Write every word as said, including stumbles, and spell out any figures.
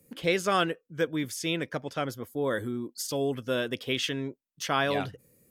Kazon that we've seen a couple times before, who sold the the Cation child